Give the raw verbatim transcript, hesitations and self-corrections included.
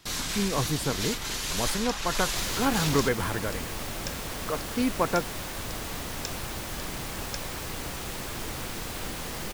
King अफिसरले मसँग पटक्क राम्रो व्यवहार गरे। कति पटक